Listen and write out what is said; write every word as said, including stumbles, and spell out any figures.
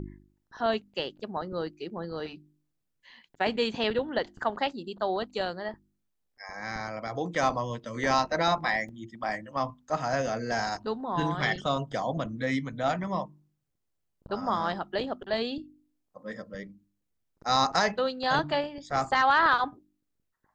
hơi kẹt cho mọi người, kiểu mọi người phải đi theo đúng lịch, không khác gì đi tu hết trơn á đó. À, là bà muốn cho mọi người tự do, tới đó bàn gì thì bàn đúng không? Có thể gọi là đúng rồi, linh hoạt hơn chỗ mình đi mình đến đúng không? Đúng à, rồi, hợp lý hợp lý. Hợp lý hợp lý. À, ê, tôi nhớ ê, cái sao? Sao á không?